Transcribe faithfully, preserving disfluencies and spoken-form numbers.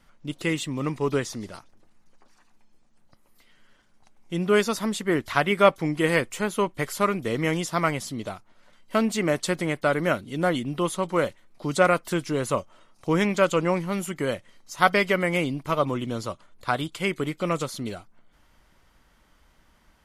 니케이 신문은 보도했습니다. 인도에서 삼십 일 다리가 붕괴해 최소 백삼십사 명이 사망했습니다. 현지 매체 등에 따르면 이날 인도 서부의 구자라트주에서 보행자 전용 현수교에 사백여 명의 인파가 몰리면서 다리 케이블이 끊어졌습니다.